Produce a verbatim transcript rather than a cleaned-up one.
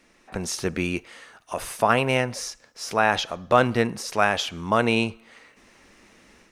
happens to be a finance slash abundance slash money